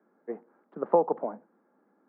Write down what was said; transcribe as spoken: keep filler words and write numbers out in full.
to the focal point.